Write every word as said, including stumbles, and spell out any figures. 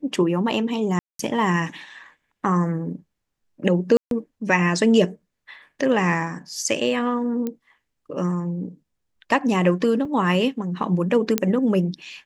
chủ yếu mà em hay làm sẽ là um, đầu tư và doanh nghiệp, tức là sẽ um, ờ, các nhà đầu tư nước ngoài ấy, mà họ muốn đầu tư vào nước mình